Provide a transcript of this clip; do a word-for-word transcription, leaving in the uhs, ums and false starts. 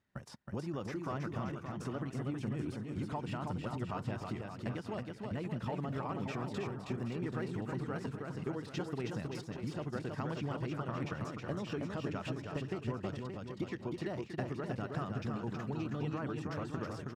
Whether you love true crime or comedy, celebrity interviews or news, you call the shots on what's in your podcast queue. And guess what? Guess what? Now you can call them on your auto insurance too, with the Name Your Price tool from Progressive. It works just the way it sounds. You tell Progressive how much you want to pay for car insurance, and they'll show you coverage options that fit your budget. Get your quote today at progressive dot com to join over twenty-eight million drivers who trust Progressive.